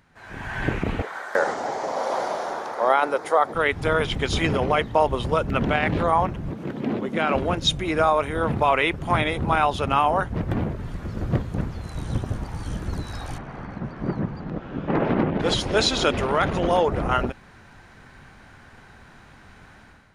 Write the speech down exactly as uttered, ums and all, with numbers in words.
We're on the truck right there. As you can see, the light bulb is lit in the background. We got a wind speed out here of about eight point eight miles an hour. This, this is a direct load on the